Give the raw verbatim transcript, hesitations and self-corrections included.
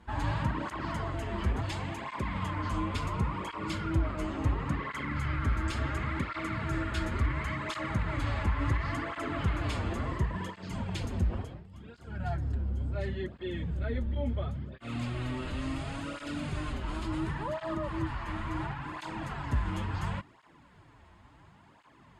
Заебись, заебумба!